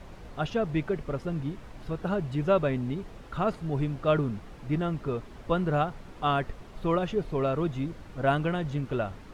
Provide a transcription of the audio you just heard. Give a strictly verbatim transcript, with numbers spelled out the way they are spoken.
अशा बिकट प्रसंगी स्वतः जिजाबाईंनी खास मोहीम काढून दिनांक पंधरा आठ सोळाशे सोळा रोजी रांगणा जिंकला.